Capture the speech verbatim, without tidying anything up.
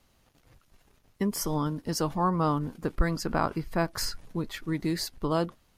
Insulin is a hormone that brings about effects which reduce blood